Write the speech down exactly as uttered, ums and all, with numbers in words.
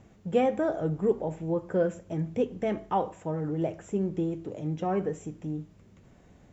gather a group of workers and take them out for a relaxing day to enjoy the city